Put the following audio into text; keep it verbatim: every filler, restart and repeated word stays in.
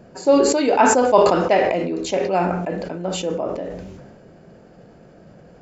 so so you ask her for contact and you check lah I I'm not sure about that